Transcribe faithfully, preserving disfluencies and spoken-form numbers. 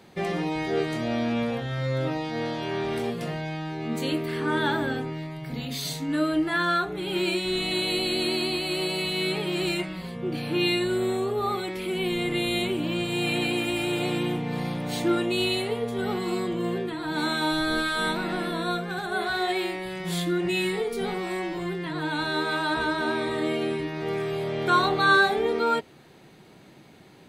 যেথা কৃষ্ণ নামে ঢেউ ওঠে রে সুনীল যমুনায় সুনীল যমুনায় তোমার